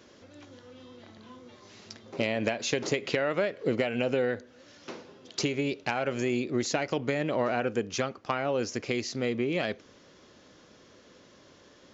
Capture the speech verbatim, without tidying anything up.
And that should take care of it. We've got another T V out of the recycle bin or out of the junk pile, as the case may be. I